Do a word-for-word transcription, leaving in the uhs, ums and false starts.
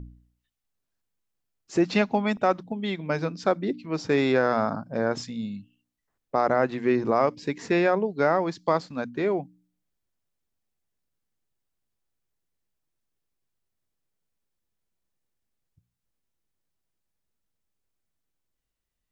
Você tinha comentado comigo, mas eu não sabia que você ia, é, assim, parar de vez lá. Eu pensei que você ia alugar, o espaço não é teu?